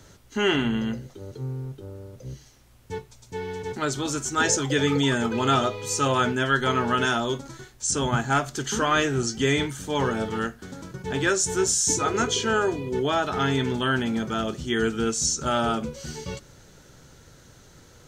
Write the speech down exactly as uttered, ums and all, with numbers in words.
Hmm. I suppose it's nice of giving me a one-up, so I'm never gonna run out, so I have to try this game forever. I guess this... I'm not sure what I am learning about here, this, uh...